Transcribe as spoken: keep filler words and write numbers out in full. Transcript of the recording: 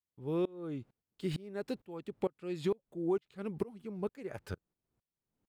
وٲے کِہینۍ نہٕ تہٕ توتہِ پٔٹرٲے زیو کوج کھٮ۪نہٕ برونٛہہ یہِ مٔکٕرۍ اَتھٕ